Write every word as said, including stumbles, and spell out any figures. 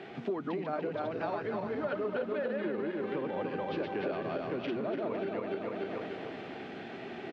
fourteen items on our incredible menu. Come on and check it out, because you're not going to know.